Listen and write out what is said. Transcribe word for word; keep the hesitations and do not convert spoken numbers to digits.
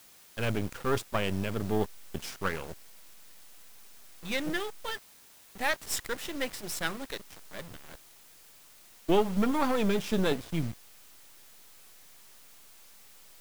and have been cursed by inevitable betrayal. You know what? That description makes him sound like a dreadnought. Well, remember how he mentioned that he...